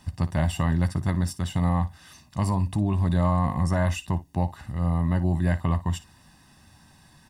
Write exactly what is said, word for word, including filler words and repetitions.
futtatása, illetve természetesen a, azon túl, hogy a, az árstoppok megóvják a lakost.